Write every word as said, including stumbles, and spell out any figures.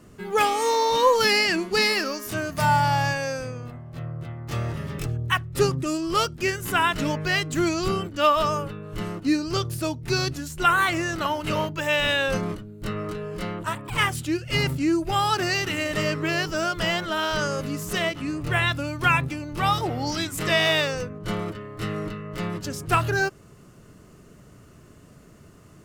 Rolling will survive. I took a look inside your bedroom door. You look so good just lying on your bed. I asked you if you wanted any rhythm and love. You said you'd rather rock and roll instead. Just talking about